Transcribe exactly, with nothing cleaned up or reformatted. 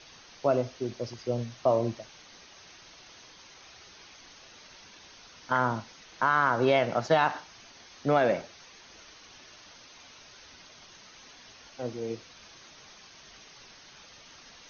¿Cuál es tu posición favorita? Ah, ah, bien, o sea, nueve. Ok.